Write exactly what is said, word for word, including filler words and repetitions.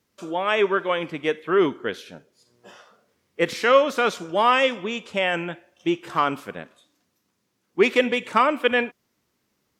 why we're going to get through, Christians. It shows us why we can be confident. We can be confident